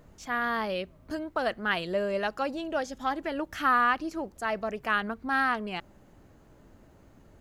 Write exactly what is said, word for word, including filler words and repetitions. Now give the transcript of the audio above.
ใช่เพิ่งเปิดใหม่เลยแล้วก็ยิ่งโดยเฉพาะที่เป็นลูกค้าที่ถูกใจบริการมากๆเนี่ย